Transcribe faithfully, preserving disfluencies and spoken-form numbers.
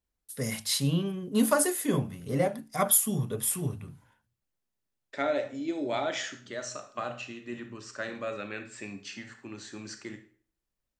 Espertinho em fazer filme. Ele é ab- absurdo, absurdo. Cara, e eu acho que essa parte aí dele buscar embasamento científico nos filmes que ele